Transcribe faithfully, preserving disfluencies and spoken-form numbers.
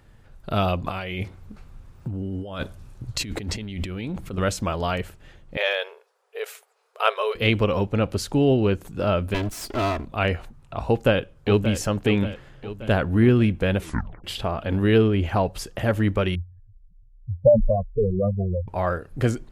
um, I want to continue doing for the rest of my life. And if I'm able to open up a school with uh, Vince, um, I, I hope that it'll be something that, that, that really benefits and really helps everybody bump up their level of art. Because